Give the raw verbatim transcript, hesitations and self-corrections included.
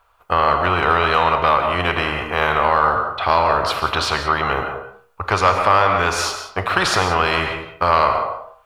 uh, really early on about unity and our tolerance for disagreement, because I find this increasingly uh,